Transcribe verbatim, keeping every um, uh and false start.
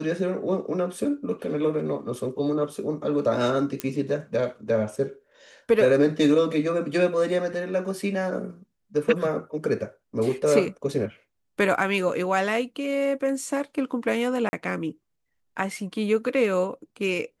podría ser u- una opción. Los canelones no, no son como una opción, algo tan difícil de, de- de hacer. Pero Claramente creo que yo me, yo me podría meter en la cocina de forma concreta. Me gusta sí, cocinar. pero amigo, igual hay que pensar que el cumpleaños de la Cami. Así que yo creo que